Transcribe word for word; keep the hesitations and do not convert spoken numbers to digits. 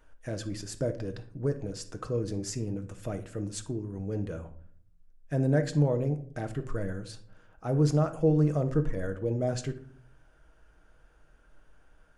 as we suspected, witnessed the closing scene of the fight from the schoolroom window. And the next morning, after prayers, I was not wholly unprepared when Master